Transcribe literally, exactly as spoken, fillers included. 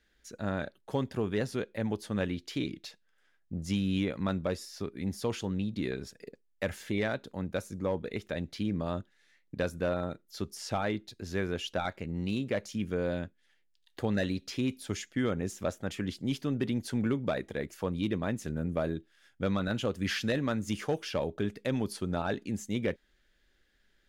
äh, kontroverse Emotionalität, die man bei so, in Social Media erfährt. Und das ist, glaube ich, echt ein Thema, dass da zurzeit sehr, sehr starke negative Tonalität zu spüren ist, was natürlich nicht unbedingt zum Glück beiträgt von jedem Einzelnen, weil wenn man anschaut, wie schnell man sich hochschaukelt, emotional ins Negative,